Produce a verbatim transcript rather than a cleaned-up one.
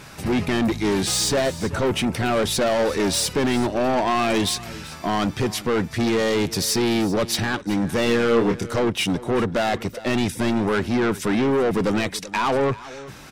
Weekend is set. The coaching carousel is spinning. All eyes on Pittsburgh, P A to see what's happening there with the coach and the quarterback. If anything, we're here for you over the next hour.